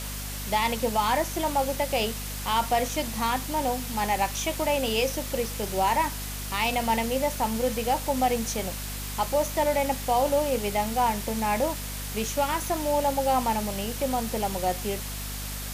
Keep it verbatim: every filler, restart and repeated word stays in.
దానికి వారసుల మగుటకై ఆ పరిశుద్ధాత్మను మన రక్షకుడైన యేసుక్రీస్తు ద్వారా ఆయన మన మీద సమృద్ధిగా కుమ్మరించెను. అపోస్తలుడైన పౌలు ఈ విధంగా అంటున్నాడు, విశ్వాస మూలముగా మనము నీతిమంతులముగా తీర్చు